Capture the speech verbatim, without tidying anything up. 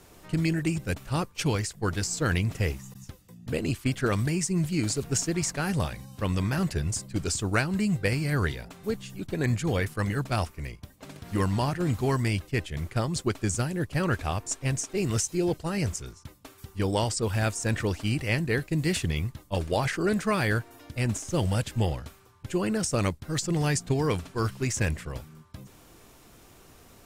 Community, the top choice for discerning tastes. Many feature amazing views of the city skyline, from the mountains to the surrounding Bay Area, which you can enjoy from your balcony. Your modern gourmet kitchen comes with designer countertops and stainless steel appliances. You'll also have central heat and air conditioning, a washer and dryer, and so much more. Join us on a personalized tour of Berkeley Central.